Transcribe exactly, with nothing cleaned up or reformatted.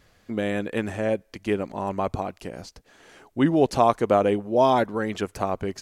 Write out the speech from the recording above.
man and had to get him on my podcast. We will talk about a wide range of topics.